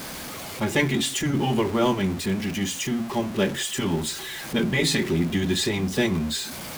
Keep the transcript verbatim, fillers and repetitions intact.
I think it's too overwhelming to introduce two complex tools that basically do the same things.